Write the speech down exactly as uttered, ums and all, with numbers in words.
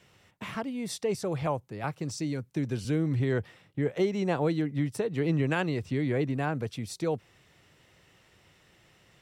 How do you stay so healthy? I can see you through the Zoom here. You're eighty-nine. Well, you you said you're in your ninetieth year. You're eighty-nine, but you still